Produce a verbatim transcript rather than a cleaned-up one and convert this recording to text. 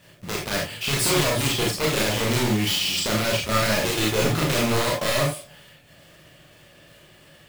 Je fais ça aujourd'hui, je fais pas de la journée où justement je prends beaucoup de mois off.